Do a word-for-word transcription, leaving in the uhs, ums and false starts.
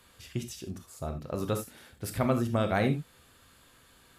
richtig interessant. Also das, das kann man sich mal rein